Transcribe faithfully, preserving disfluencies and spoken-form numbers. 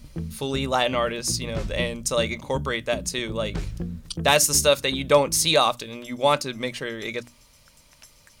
fully Latin artists, you know, and to like incorporate that too. Like that's the stuff that you don't see often, and you want to make sure it gets